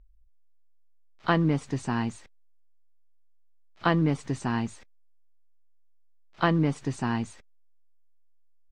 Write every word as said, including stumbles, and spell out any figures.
Unmysticize. Unmysticize. Unmysticize.